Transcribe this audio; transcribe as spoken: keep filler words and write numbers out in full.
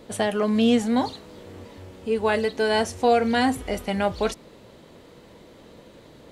Pasar lo mismo, igual de todas formas, este no por